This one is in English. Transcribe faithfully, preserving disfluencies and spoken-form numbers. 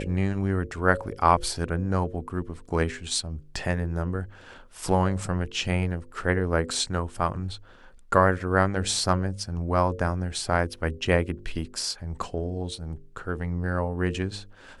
afternoon, we were directly opposite a noble group of glaciers, some ten in number, flowing from a chain of crater-like snow fountains, guarded around their summits and well down their sides by jagged peaks and cols and curving mural ridges.